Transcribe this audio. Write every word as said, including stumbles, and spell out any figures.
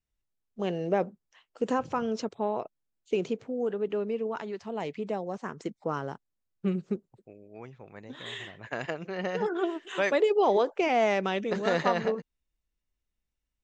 เหมือนแบบคือถ้าฟังเฉพาะสิ่งที่พูดโดยโดยไม่รู้ว่าอายุเท่าไหร่พี่เดาว่าสามสิบกว่าละ โอ้ยผมไม่ได้แก่ขนาดนั้นไม่ ไม่ได้บอกว่าแก่หมายถึงว่าความรู้